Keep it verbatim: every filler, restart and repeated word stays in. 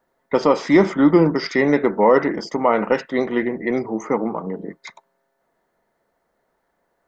Das aus vier Flügeln bestehende Gebäude ist um einen rechtwinkligen Innenhof herum angelegt.